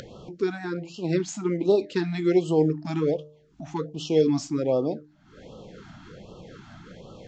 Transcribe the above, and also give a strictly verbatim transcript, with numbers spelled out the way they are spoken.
Yani düşün, hamster'ın bile kendine göre zorlukları var. Ufak bir soy olmasına rağmen.